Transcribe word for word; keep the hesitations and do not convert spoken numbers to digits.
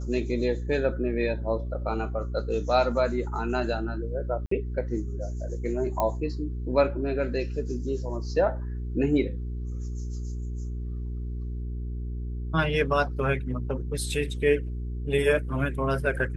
करने के लिए फिर अपने वेयर हाउस तक आना पड़ता है, तो ये बार बार ये आना जाना जो है काफी कठिन हो जाता है। लेकिन वहीं ऑफिस वर्क में अगर देखें तो ये समस्या नहीं रहती। हाँ, ये बात तो है कि मतलब उस चीज के लिए हमें थोड़ा सा